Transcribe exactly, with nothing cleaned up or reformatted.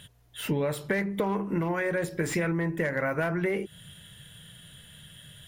Su aspecto no era especialmente agradable.